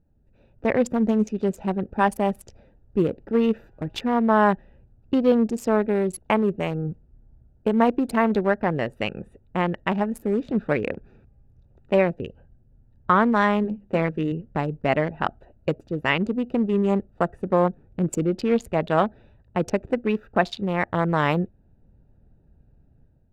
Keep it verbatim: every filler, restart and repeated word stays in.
There are some things you just haven't processed, be it grief or trauma, eating disorders, anything. It might be time to work on those things, and I have a solution for you. Therapy. Online therapy by BetterHelp. It's designed to be convenient, flexible, and suited to your schedule. I took the brief questionnaire online